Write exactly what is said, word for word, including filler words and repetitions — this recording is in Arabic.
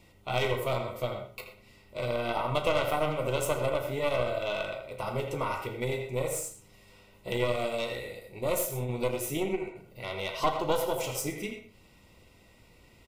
ايوه فاهمك فاهمك. آه، عامة انا فعلا المدرسة اللي انا فيها آه، اتعاملت مع كمية ناس، هي ناس ومدرسين يعني حطوا بصمة في شخصيتي.